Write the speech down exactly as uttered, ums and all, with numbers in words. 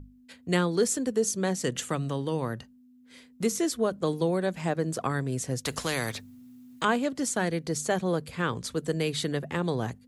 Now listen to this message from the Lord. This is what the Lord of Heaven's armies has declared. I have decided to settle accounts with the nation of Amalek.